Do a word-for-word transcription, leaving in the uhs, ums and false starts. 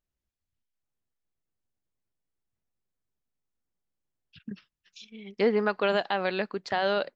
Yo sí me acuerdo haberlo escuchado